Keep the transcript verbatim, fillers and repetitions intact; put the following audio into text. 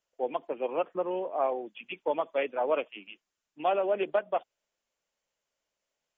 کومک ته ضرورت لرو او جدي کومک باید راورسیږي. ما له ولې بدبخت